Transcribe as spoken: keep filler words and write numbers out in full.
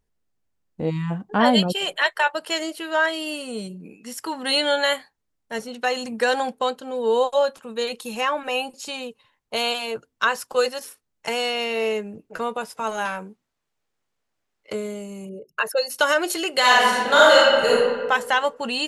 É. A Ai, mas gente acaba que a gente vai descobrindo, né? A gente vai ligando um ponto no outro, ver que realmente é, as coisas, é, como eu posso falar? É, as coisas estão realmente ligadas. Tipo, não, eu, eu passava por isso.